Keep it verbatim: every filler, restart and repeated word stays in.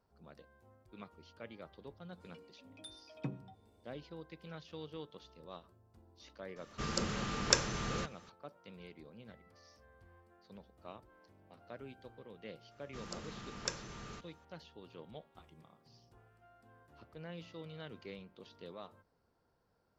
あくまでうまく光が届かなくなってしまいます。代表的な症状としては、視界が完全にもやがかかって見えるようになります。その他、明るいところで光を眩しく感じるといった症状もあります。白内障になる原因としては、